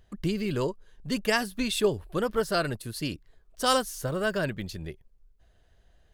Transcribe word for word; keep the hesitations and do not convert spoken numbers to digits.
టీవీలో "the Cosby show" పునఃప్రసారణ చూసి చాలా సరదాగా అనిపించింది.